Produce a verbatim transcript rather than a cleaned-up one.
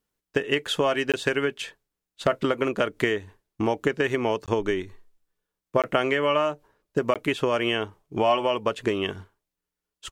ਤੇ ਇੱਕ ਸਵਾਰੀ ਦੇ ਸਿਰ ਵਿੱਚ ਸੱਟ ਲੱਗਣ ਕਰਕੇ ਮੌਕੇ 'ਤੇ ਹੀ ਮੌਤ ਹੋ ਗਈ, ਪਰ ਟਾਂਗੇ ਵਾਲਾ ਤੇ ਬਾਕੀ ਸਵਾਰੀਆਂ ਵਾਲ-ਵਾਲ ਬਚ ਗਈਆਂ।